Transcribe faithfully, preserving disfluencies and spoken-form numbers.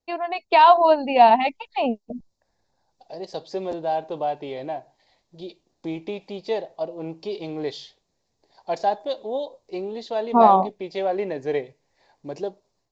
कि उन्होंने क्या बोल दिया है कि नहीं। अरे सबसे मजेदार तो बात यह है ना कि पीटी टीचर और उनकी इंग्लिश, और साथ में वो इंग्लिश वाली मैम की हाँ। पीछे वाली नजरें, मतलब